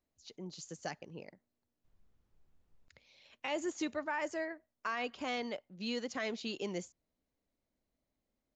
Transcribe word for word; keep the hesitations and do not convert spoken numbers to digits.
in just a second here. As a supervisor, I can view the timesheet in this